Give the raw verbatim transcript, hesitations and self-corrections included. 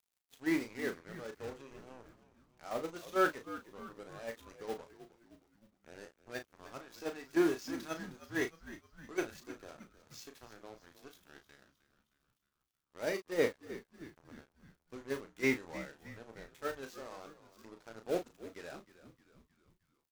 It's reading here. Remember I told you, you know, out of the circuit, we're going to actually go by. And it went from one hundred seventy-two to six hundred three. We're going to stick a six hundred ohm resistor in there. Right there. We're going to put it in with gator wires. And then we're going to turn this on and see what kind of voltage we get out.